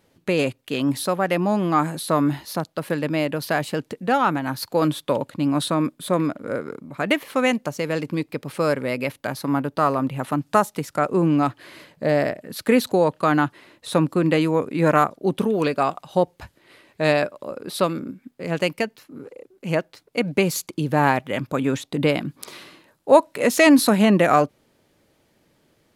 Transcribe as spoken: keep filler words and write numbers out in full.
Peking så var det många som satt och följde med då särskilt damernas konståkning och som, som uh, hade förväntat sig väldigt mycket på förväg eftersom man då talade om de här fantastiska unga uh, skridskoåkarna som kunde ju, göra otroliga hopp uh, som helt enkelt helt är bäst i världen på just det. Och sen så hände allt.